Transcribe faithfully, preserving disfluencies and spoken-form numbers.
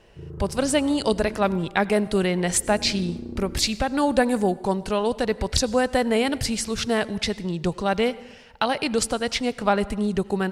Potvrzení od reklamní agentury nestačí. Pro případnou daňovou kontrolu tedy potřebujete nejen příslušné účetní doklady, ale i dostatečně kvalitní dokument